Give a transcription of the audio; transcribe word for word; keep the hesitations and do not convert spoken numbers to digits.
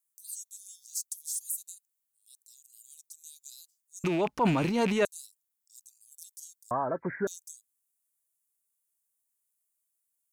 ಒಪ್ಪ ಮರ್ಯಾದೆಯ ಬಹಳ ಖುಷಿ